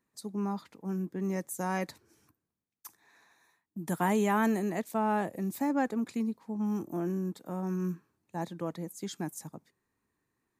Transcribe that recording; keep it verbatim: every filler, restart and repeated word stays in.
zugemacht und bin jetzt seit drei Jahren in etwa in Velbert im Klinikum und ähm, leite dort jetzt die Schmerztherapie.